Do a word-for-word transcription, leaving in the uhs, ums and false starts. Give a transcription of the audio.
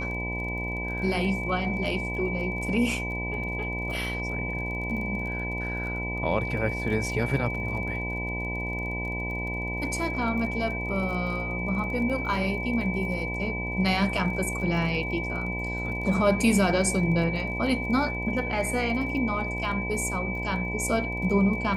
Life one, life to, life three. सही है। और क्या एक्सपीरियंस किया फिर आपने वहाँ पे? अच्छा था, मतलब अ, वहाँ पे हम लोग आई आई टी मंडी गए थे। नया कैंपस खुला है आई आई टी का, अच्छा। बहुत ही ज़्यादा सुंदर है। और इतना मतलब ऐसा है ना कि नॉर्थ कैंपस, साउथ कैंपस और दोनों कैंपस